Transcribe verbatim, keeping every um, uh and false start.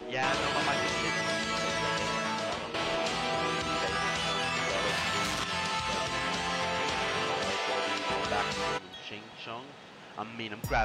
Ya no mamá que Ching Chong. I mean, I'm grabbing.